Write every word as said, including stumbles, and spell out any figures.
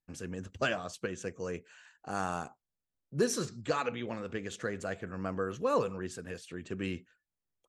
they made the playoffs, basically. Uh, this has got to be one of the biggest trades I can remember as well in recent history, to be